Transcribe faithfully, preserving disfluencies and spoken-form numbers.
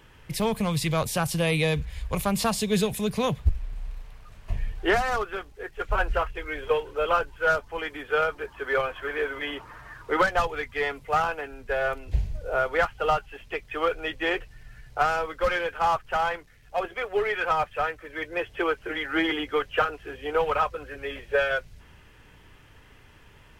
Talking obviously about Saturday, uh, what a fantastic result for the club. Yeah, it was a, it's a fantastic result. The lads uh, fully deserved it, to be honest with you. We we went out with a game plan, and um, uh, we asked the lads to stick to it, and they did. Uh, we got in at half time. I was a bit worried at half time because we'd missed two or three really good chances. You know what happens in these uh,